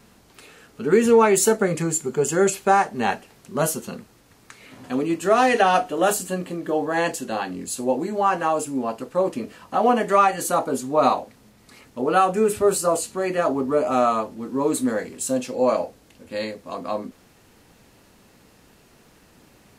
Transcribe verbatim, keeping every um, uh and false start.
But the reason why you're separating two is because there's fat in that lecithin. And when you dry it up, the lecithin can go rancid on you. So what we want now is we want the protein. I want to dry this up as well. But what I'll do is first is I'll spray that with, uh, with rosemary, essential oil. Okay, I'm, I'm